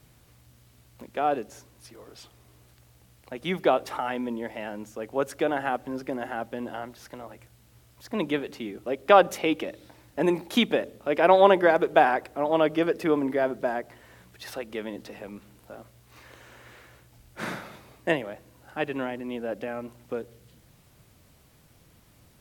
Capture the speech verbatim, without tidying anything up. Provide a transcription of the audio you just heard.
Like, God, it's, it's yours. Like, you've got time in your hands. Like, what's going to happen is going to happen. I'm just going to, like, I'm just going to give it to you. Like, God, take it. And then keep it. Like, I don't want to grab it back. I don't want to give it to him and grab it back. But just, like, giving it to him. So, anyway, I didn't write any of that down. But